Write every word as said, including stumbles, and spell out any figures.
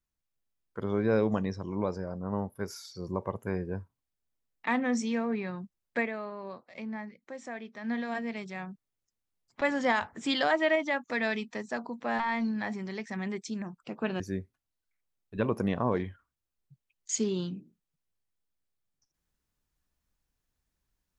Pero eso ya de humanizarlo lo hace Ana, no, pues es la parte de ella. Ah, no, sí, obvio. Pero en, a- pues ahorita no lo va a hacer ella. Pues, o sea, sí lo va a hacer ella, pero ahorita está ocupada en haciendo el examen de chino, ¿te Sí, acuerdas? sí, ella lo tenía hoy. Sí.